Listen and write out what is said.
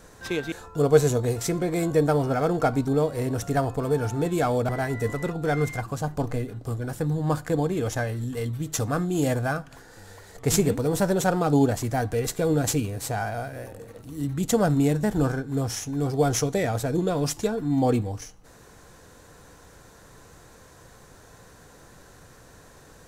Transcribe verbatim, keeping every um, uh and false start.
Sigue, sigue. Bueno, pues eso, que siempre que intentamos grabar un capítulo eh, nos tiramos por lo menos media hora para intentar recuperar nuestras cosas porque, porque no hacemos más que morir. O sea, el, el bicho más mierda. Que sí, que podemos hacernos armaduras y tal, pero es que aún así, o sea, el bicho más mierda nos, nos, nos one-shotea. O sea, de una hostia morimos.